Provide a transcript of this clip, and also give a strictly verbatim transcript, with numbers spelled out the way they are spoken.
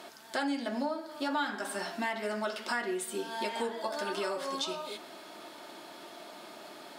Tanin lemon ja mankasa määriä molki Pariisi ja kuukkoktanut johtiji.